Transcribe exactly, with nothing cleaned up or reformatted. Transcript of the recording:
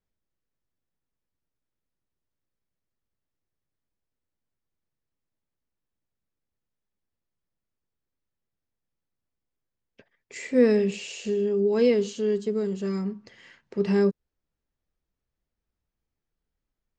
确实，我也是基本上不太。